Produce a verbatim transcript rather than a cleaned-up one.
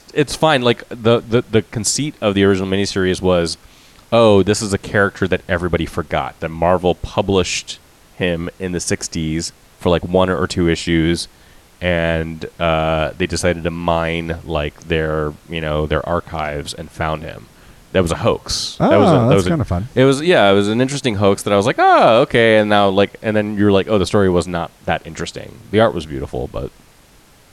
it's fine. Like the, the, the conceit of the original miniseries was, oh, this is a character that everybody forgot. That Marvel published him in the sixties for like one or two issues, and uh, they decided to mine like their you know their archives and found him. That was a hoax. Oh, that was a, that that's kind of fun. It was yeah, it was an interesting hoax that I was like, oh, okay, and now like, and then you're like, oh, the story was not that interesting. The art was beautiful, but